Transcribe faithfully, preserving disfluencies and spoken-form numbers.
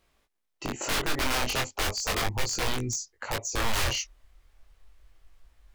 Die Völkergemeinschaft darf Saddam Husseins Katze nasch